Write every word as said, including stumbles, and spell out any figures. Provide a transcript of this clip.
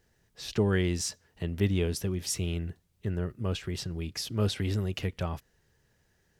stories and videos that we've seen in the most recent weeks, most recently kicked off